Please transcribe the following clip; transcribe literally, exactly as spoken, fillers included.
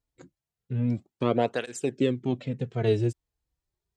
Mm, para matar este tiempo, ¿qué te parece?